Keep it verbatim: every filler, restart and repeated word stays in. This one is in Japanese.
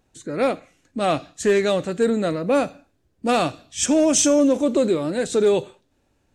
ですから、まあ、誓願を立てるならば、まあ、少々のことではね、それを